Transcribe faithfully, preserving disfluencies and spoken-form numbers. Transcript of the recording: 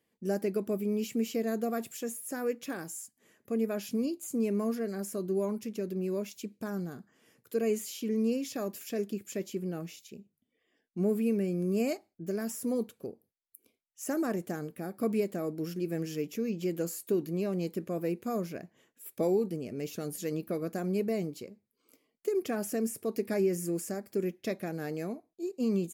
Dlatego powinniśmy się radować przez cały czas, ponieważ nic nie może nas odłączyć od miłości Pana, która jest silniejsza od wszelkich przeciwności. Mówimy nie dla smutku. Samarytanka, kobieta o burzliwym życiu, idzie do studni o nietypowej porze, w południe, myśląc, że nikogo tam nie będzie. Tymczasem spotyka Jezusa, który czeka na nią i inicjuje